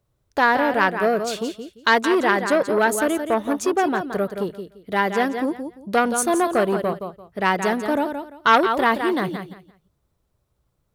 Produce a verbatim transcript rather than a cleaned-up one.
ତାର ରାଗ ଅଛି, ଆଜି ରାଜ ଉଆସରେ ପହଞ୍ଚିବା ମାତ୍ରକେ ରାଜାଙ୍କୁ ଦଂଶନ କରିବ, ରାଜାଙ୍କର ଆଉ ତ୍ରାହି ନାହିଁ।